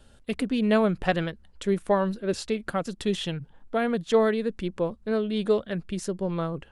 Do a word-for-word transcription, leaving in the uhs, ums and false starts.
It could be no impediment to reforms of the state constitution by a majority of the people in a legal and peaceable mode.